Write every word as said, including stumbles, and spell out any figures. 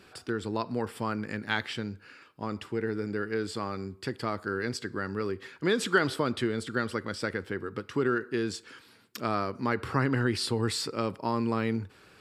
There's a lot more fun and action on Twitter than there is on TikTok or Instagram, really. I mean, Instagram's fun too. Instagram's like my second favorite, but Twitter is uh, my primary source of online